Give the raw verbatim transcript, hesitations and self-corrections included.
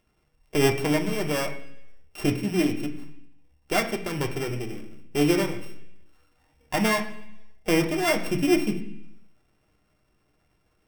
ortalama ya da kötü bir ekip gerçekten batırabilir yani. Beceremez. Ama ortalama kötü bir ekip